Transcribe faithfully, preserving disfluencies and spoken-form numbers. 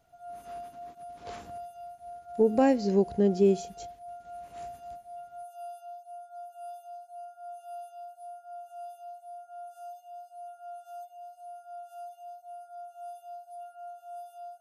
убавь звук на десять